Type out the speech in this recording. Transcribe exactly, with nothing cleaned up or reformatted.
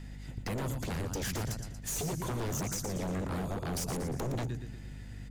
Dennoch plant die Stadt, vier Komma sechs Millionen Euro aus dem Bundes